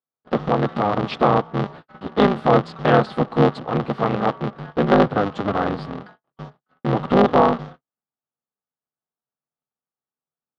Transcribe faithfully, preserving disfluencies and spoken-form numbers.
planetaren Staaten, die ebenfalls erst vor kurzem angefangen hatten, den Weltraum zu bereisen. Im Oktober